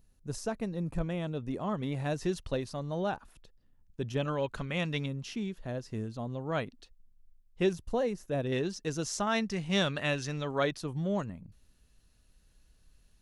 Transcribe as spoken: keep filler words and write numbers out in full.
The second in command of the army has his place on the left. The general commanding in chief has his on the right. His place, that is, is assigned to him as in the rites of mourning.